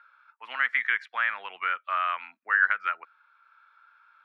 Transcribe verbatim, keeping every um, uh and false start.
I was wondering if you could explain a little bit um, where your head's at with